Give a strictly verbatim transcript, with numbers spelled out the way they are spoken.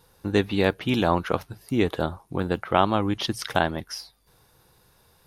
The V I P lounge of the theatre, when the drama reached its climax.